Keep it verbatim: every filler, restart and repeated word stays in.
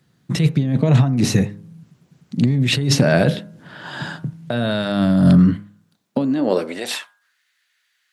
tek bir yemek var, hangisi? Gibi bir şeyse eğer ee, o ne olabilir?